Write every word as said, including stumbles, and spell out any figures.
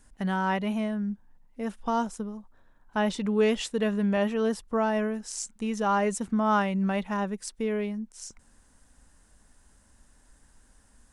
And I to him, if possible, I should wish that of the measureless Briareus these eyes of mine might have experience.